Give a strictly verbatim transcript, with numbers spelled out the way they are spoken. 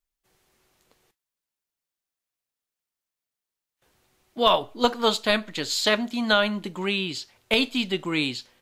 Whoa, look at those temperatures, seventy-nine degrees, eighty degrees.